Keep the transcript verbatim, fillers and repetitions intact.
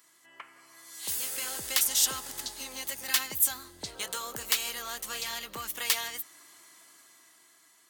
Я пела песни шепотом, и мне так нравится. Я долго верила, твоя любовь проявит.